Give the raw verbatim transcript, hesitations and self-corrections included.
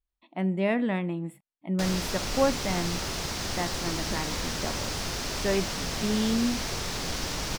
and their learnings. And when we support them, that's when the gratitude doubles. So it's being